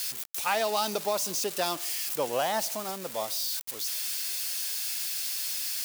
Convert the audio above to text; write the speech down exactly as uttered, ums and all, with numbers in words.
pile on the bus and sit down. The last one on the bus was